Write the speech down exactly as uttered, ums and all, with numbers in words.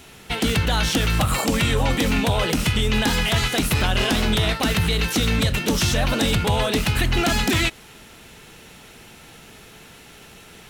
И даже похую бемоли. И на этой стороне, поверьте, нет душевной боли. Хоть на ты